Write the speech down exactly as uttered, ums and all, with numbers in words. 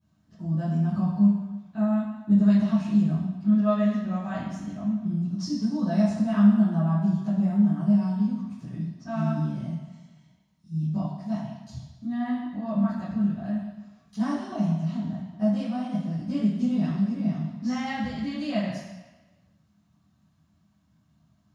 goda dina kakor. Ja. Men det var inte hasch i dem. Men det var väldigt bra vibes i dem. Mm. Supergoda. Jag skulle använda de där vita bönorna. Det har jag aldrig gjort förut. Ja. I, i bakverk. Nej, och mackapulver. Nej, det har jag inte heller. Det, vad är det för? Det är det grön, grön. Nej, det, det är det.